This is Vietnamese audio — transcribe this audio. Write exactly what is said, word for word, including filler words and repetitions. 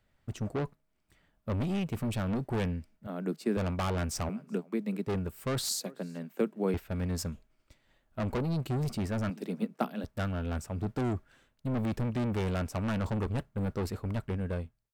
ở Trung Quốc. Ở Mỹ thì phong trào nữ quyền uh, được chia ra làm ba làn sóng, được biết đến cái tên The First, Second and Third Wave Feminism. Um, có những nghiên cứu thì chỉ ra rằng thời điểm hiện tại là đang là làn sóng thứ tư, nhưng mà vì thông tin về làn sóng này nó không đồng nhất nên tôi sẽ không nhắc đến ở đây.